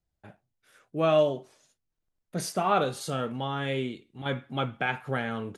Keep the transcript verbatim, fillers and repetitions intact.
Well, for starters, so my my my background